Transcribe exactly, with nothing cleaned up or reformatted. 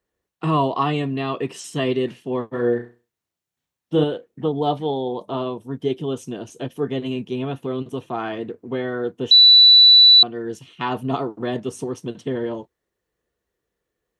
Oh, I am now excited for the the level of ridiculousness if we're getting a Game of Thronesified where the showrunners have not read the source material.